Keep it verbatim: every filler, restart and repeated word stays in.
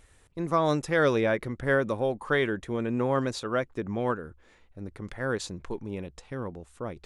Involuntarily, I compared the whole crater to an enormous erected mortar, and the comparison put me in a terrible fright.